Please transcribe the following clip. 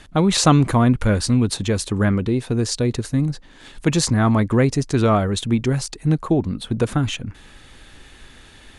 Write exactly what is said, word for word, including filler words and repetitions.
I wish some kind person would suggest a remedy for this state of things, for just now my greatest desire is to be dressed in accordance with the fashion.